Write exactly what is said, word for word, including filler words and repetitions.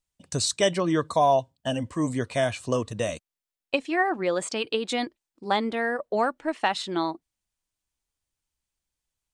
to schedule your call and improve your cash flow today. If you're a real estate agent, lender, or professional,